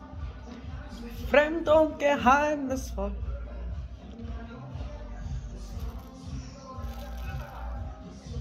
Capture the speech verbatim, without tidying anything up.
Fremd und geheimnisvoll.